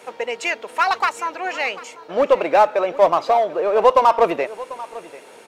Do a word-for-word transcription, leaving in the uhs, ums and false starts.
Benedito, fala com a Sandra urgente. Muito obrigado pela informação. Eu, eu vou tomar providência. Eu vou tomar providência.